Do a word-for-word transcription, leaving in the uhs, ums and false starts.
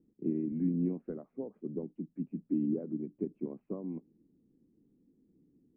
et l'union fait la force. Donc, tout petit pays a donné tête ensemble